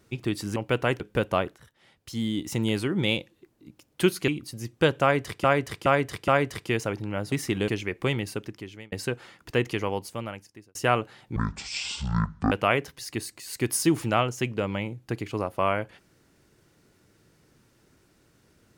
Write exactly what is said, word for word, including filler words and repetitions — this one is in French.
que tu as utilisé peut-être, peut-être. Puis c'est niaiseux, mais tout ce que tu dis peut-être, peut-être, peut-être, peut-être que ça va être une animation, c'est là que je vais pas aimer ça, peut-être que je vais aimer ça, peut-être que je vais avoir du fun dans l'activité sociale, mais peut-être, puisque ce que tu sais au final, c'est que demain, tu as quelque chose à faire.